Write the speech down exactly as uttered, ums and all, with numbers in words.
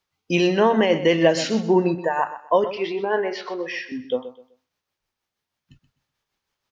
Il nome della subunità oggi rimane sconosciuto.